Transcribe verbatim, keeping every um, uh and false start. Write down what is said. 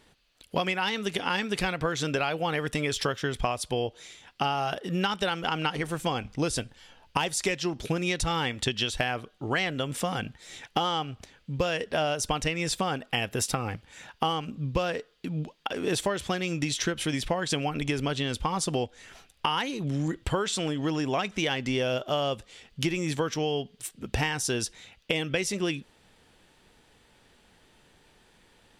Well, I mean, I am the I am the kind of person that I want everything as structured as possible. Uh, not that I'm I'm not here for fun. Listen, I've scheduled plenty of time to just have random fun, um, but uh, spontaneous fun at this time. Um, but as far as planning these trips for these parks and wanting to get as much in as possible, I re- personally really like the idea of getting these virtual f- passes and basically